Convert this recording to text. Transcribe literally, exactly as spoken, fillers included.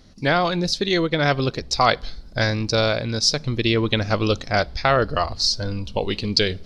Now in this video we're going to have a look at type, and uh, in the second video we're going to have a look at paragraphs and what we can do.